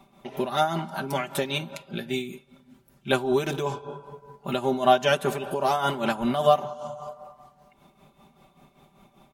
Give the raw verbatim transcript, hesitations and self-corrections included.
القرآن المعتني الذي له ورده وله مراجعته في القرآن وله النظر